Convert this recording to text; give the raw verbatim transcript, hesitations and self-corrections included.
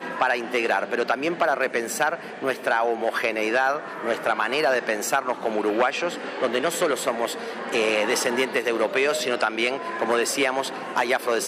para integrar, pero también para repensar nuestra homogeneidad, nuestra manera de pensarnos como uruguayos, donde no solo somos eh, descendientes de europeos, sino también, como decíamos, hay afrodescendientes.